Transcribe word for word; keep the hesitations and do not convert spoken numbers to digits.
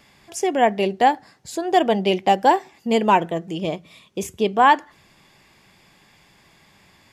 सबसे बड़ा delta Sundarban delta का निर्माण करती है। इसके बाद